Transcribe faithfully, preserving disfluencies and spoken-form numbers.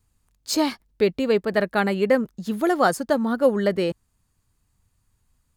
ச்சே, பெட்டி வைப்பதற்கான இடம் இவ்வளவு அசுத்தமாக உள்ளதே